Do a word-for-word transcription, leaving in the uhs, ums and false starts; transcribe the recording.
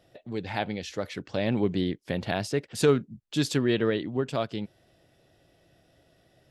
with having a structured plan would be fantastic. So just to reiterate, we're talking